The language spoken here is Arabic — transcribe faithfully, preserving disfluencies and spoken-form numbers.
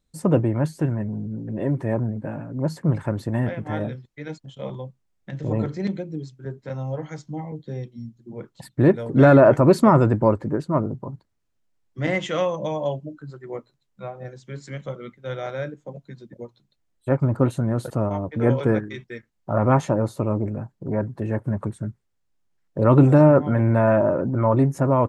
لسه ده بيمثل من من امتى يا ابني؟ ده بيمثل من الخمسينات ايوه يا متهيألي. معلم، في ناس ما شاء الله. انت يعني فكرتني بجد بسبليت، انا هروح اسمعه تاني دلوقتي سبليت، لو لا جالي لا، وقت. طب اسمع ذا ديبارتد، اسمع ذا ديبارتد. ماشي، اه اه، او ممكن ذا ديبارتد. يعني سبليت سمعته قبل كده على الاقل، فممكن ذا ديبارتد. جاك نيكولسون يا اسمعه اسطى كده واقول لك بجد. ايه الدنيا. انا بعشق يا اسطى الراجل ده بجد، جاك نيكولسون. الراجل ده اسمعه. من آه، مواليد سبعة